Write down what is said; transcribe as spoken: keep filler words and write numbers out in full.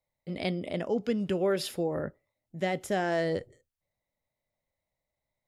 and and, and open doors for that uh,